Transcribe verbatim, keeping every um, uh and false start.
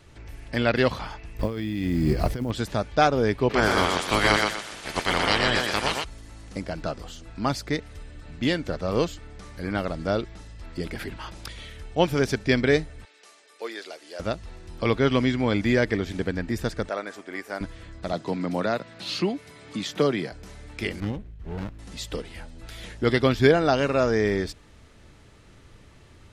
en La Rioja. Hoy hacemos esta tarde de COPE. Encantados, más que bien tratados, Elena Grandal y el que firma. once de septiembre, hoy es la diada, o lo que es lo mismo el día que los independentistas catalanes utilizan para conmemorar su historia, que no historia. Lo que consideran la guerra de